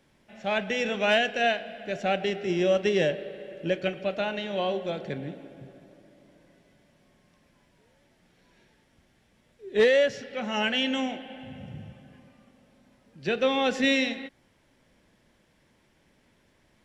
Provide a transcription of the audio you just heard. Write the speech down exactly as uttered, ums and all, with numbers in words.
साडी रवायत है कि साडी धी ओहदी है, लेकिन पता नहीं वो आऊगा कि नहीं। इस कहानी नूं जदों असी